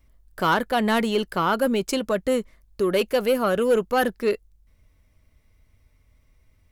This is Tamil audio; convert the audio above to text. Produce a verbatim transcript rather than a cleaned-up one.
கார் கண்ணாடியில் காகம் எச்சில் பட்டு துடைக்கவே அருவருப்பா இருக்கு.